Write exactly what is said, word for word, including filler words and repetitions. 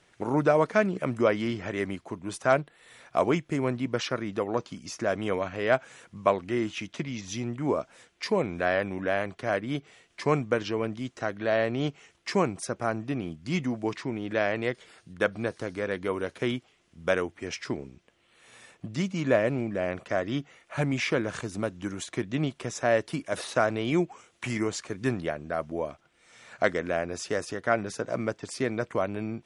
ڕووداوەکانی ئەم دوایەی هەرێمی کوردستان ئەوەی پەیوەندی بە شەڕی دەوڵەتی ئیسلامیەوە هەیە بەڵگەیەکی تری زیندووە چۆن لایەن و لایەنکاری، چۆن بەرژەوەندی تاگلایەنی، چۆن سەپاندنی دید و بۆچوونی لایەنێک دەبنەتە گەرە گەورەکەی بەرەو پێشچوون. دیدی لایەن و لایەنکاری هەمیشە لە خزمەت دروستکردنی کەسایەتی ئەفسانەیی و پیرۆزکردنیاندا بووە. ئەگەر لایەنە سیاسیەکان لەسەر ئەم مەترسیە نەتوانن